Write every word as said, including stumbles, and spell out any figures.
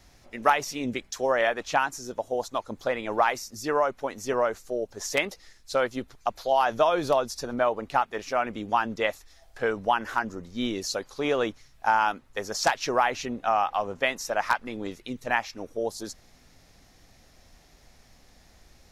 In racing in Victoria, the chances of a horse not completing a race, zero point zero four percent. So if you apply those odds to the Melbourne Cup, there should only be one death per one hundred years. So clearly um, there's a saturation uh, of events that are happening with international horses.